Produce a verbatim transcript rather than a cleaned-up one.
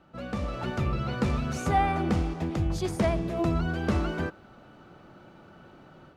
Say, she said,